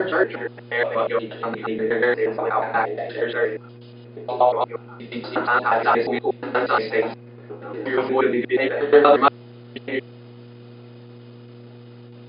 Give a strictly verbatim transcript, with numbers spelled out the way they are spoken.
church and